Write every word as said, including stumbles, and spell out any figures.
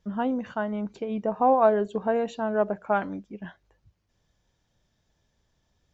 آنهایی می‌خوانیم که ایده‌ها و آرزوهایشان را به کار می‌گیرند.